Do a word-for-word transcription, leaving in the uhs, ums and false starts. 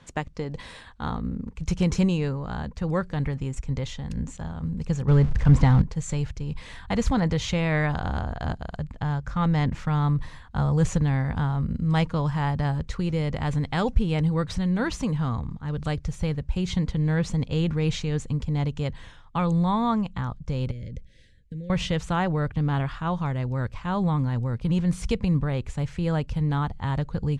expected um, to continue uh, to work under these conditions um, because it really comes down to safety. I just wanted to share a, a, a comment from a listener. Um, Michael had uh, tweeted, as an L P N who works in a nursing home, I would like to say the patient-to-nurse and aide ratios in Connecticut are long outdated. The more shifts I work, no matter how hard I work, how long I work, and even skipping breaks, I feel I cannot adequately